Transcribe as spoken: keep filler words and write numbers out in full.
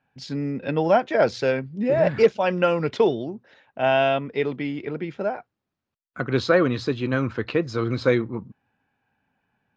and and all that jazz. So yeah, yeah. if I'm known at all, um, it'll be it'll be for that. I'm going to say, when you said you're known for kids, I was going to say, well,